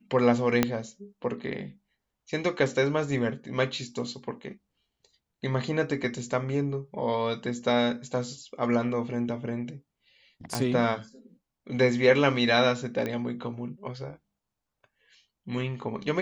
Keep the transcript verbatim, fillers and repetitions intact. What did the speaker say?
por las orejas, porque siento que hasta es más divertido, más chistoso, porque imagínate que te están viendo o te está, estás hablando frente a frente. Sí, Hasta desviar la mirada se te haría muy común, o sea, muy incómodo. Yo me